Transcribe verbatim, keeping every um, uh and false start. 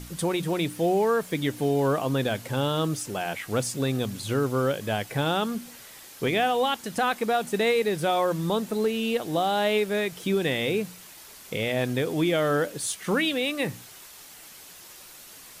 twenty twenty-four, figure four online dot com slash wrestling observer dot com. We got a lot to talk about today. It is our monthly live Q and A, and we are streaming